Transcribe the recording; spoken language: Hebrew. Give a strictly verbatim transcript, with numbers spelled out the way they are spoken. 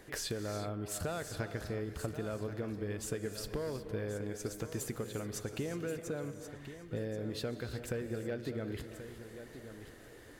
של המשחק, אחר כך התחלתי לעבוד גם בסגב ספורט, אני עושה סטטיסטיקות של המשחקים בעצם, משם ככה קצת התגלגלתי גם